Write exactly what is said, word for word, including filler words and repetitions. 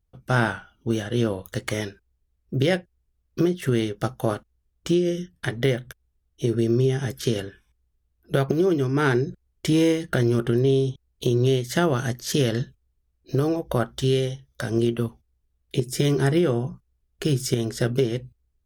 apar wiye aryo keken. Byek me cwer pa kot tye adek i wi mia acel. Dok nyonyo man tye ka nyuto ni i nge cawa acel nwongo kot tye ka ngido. I ceng aryo ki i ceng cabit